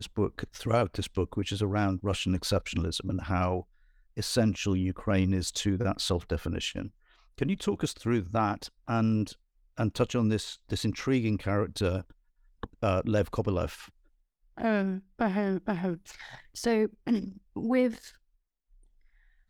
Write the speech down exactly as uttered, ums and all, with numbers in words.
this book, throughout this book, which is around Russian exceptionalism and how essential Ukraine is to that self-definition. Can you talk us through that and and touch on this this intriguing character, uh, Lev Kobylev? Um, uh, uh, so with